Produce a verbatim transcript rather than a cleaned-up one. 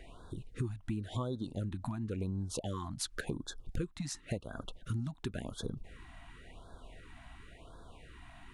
who had been hiding under Gwendolyn's aunt's coat, poked his head out and looked about him.